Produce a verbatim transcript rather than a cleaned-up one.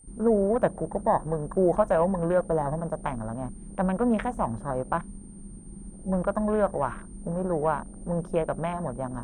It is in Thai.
รู้แต่กูก็บอกมึงกูเข้าใจว่ามึงเลือกไปแล้วเพราะมันจะแต่งแล้วไงแต่มันก็มีแค่สองช้อยปะมึงก็ต้องเลือกว่ะกูไม่รู้อ่ะมึงเคลียร์กับแม่หมดยังอ่ะ